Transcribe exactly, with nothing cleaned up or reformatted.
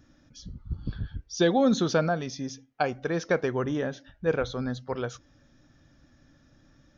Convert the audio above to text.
Según sus análisis, hay tres categorías de razones por las